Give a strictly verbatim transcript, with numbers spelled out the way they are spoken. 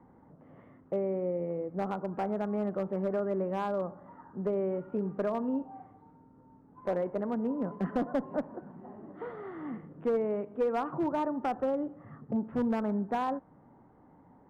Eh, nos acompaña también el consejero delegado de Simpromi. Por ahí tenemos niños. que, que va a jugar un papel un fundamental